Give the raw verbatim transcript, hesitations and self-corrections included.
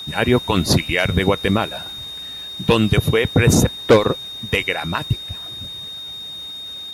Seminario Conciliar de Guatemala, donde fue preceptor de gramática.